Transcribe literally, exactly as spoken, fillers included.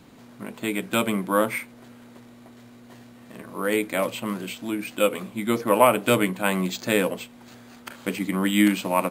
I'm going to take a dubbing brush and rake out some of this loose dubbing. You go through a lot of dubbing tying these tails, but you can reuse a lot of